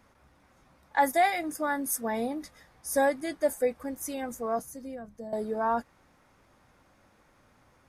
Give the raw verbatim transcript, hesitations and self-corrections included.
As their influence waned, so did the frequency and ferocity of the Uruk.